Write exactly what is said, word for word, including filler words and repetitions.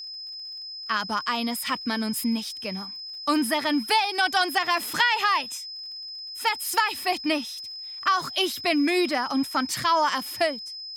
Aber eines hat man uns nicht genommen. Unseren Willen und unsere Freiheit! Verzweifelt nicht! Auch ich bin müde und von Trauer erfüllt.